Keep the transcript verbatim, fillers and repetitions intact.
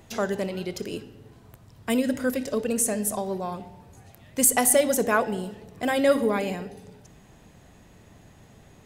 harder than it needed to be. I knew the perfect opening sentence all along. This essay was about me, and I know who I am.